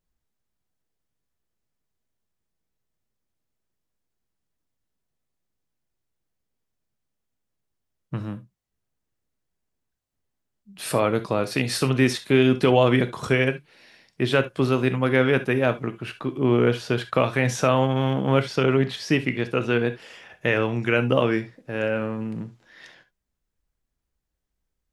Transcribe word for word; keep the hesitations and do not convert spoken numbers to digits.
Uhum. De fora, claro. Sim, se tu me dizes que o teu hobby é correr, eu já te pus ali numa gaveta, já, porque os co- o- as pessoas que correm são umas pessoas muito específicas, estás a ver? É um grande hobby. É, um,